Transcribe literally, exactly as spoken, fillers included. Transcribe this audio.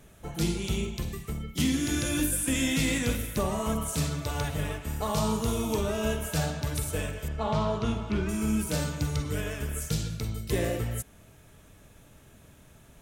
Me, you see the thoughts in my head, all the words that were said, all the blues and the reds. Get